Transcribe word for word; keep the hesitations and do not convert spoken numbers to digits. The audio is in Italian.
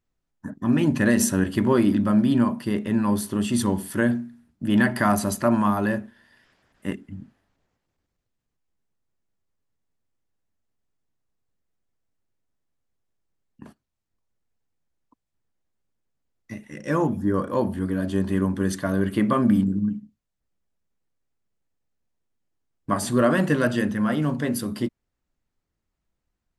A me interessa perché poi il bambino che è nostro ci soffre, viene a casa, sta male. E... È, è ovvio, è ovvio che la gente gli rompe le scatole perché i bambini, ma sicuramente la gente, ma io non penso che